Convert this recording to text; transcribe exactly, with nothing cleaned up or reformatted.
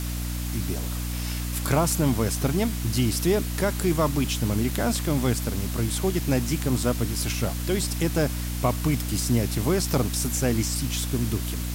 и белых. В красном вестерне действие, как и в обычном американском вестерне, происходит на Диком Западе США. То есть это попытки снять вестерн в социалистическом духе.